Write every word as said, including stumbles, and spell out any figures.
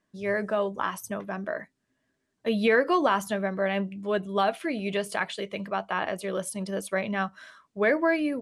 a year ago last November. A year ago last November, and I would love for you just to actually think about that as you're listening to this right now. Where were you